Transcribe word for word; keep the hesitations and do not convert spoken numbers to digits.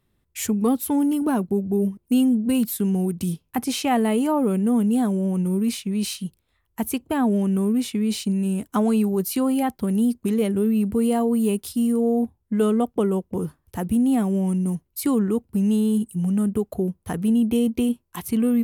ṣùgbọ́n tún nígbà gbogbo ní ń gbé ìtumọ̀ òdì. A ti ṣe àlàyé ọ̀rọ̀ náà ní àwọn ọ̀nà oríṣiríṣi, àti pé àwọn ọ̀nà oríṣiríṣi ni àwọn ìwò tí ó yàtọ̀ ní ìpìlẹ̀ lórí bóyá ó yẹ kí ó lọ lọ́pọ̀lọpọ̀ tàbí ní àwọn ọ̀nà tí ò lópin ní ìmúnádóko tàbí ní déédé, àti lórí